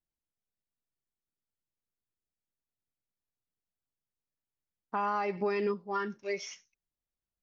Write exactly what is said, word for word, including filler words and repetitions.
Ay, bueno, Juan, pues.